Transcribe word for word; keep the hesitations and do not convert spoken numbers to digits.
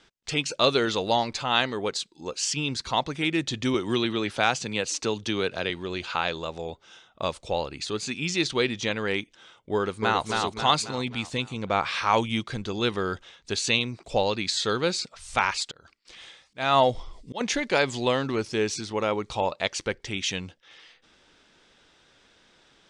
takes others a long time or what's, what seems complicated to do it really, really fast and yet still do it at a really high level of quality. So it's the easiest way to generate word of mouth. Word of mouth so constantly mouth, be mouth, thinking mouth. about how you can deliver the same quality service faster. Now, one trick I've learned with this is what I would call expectation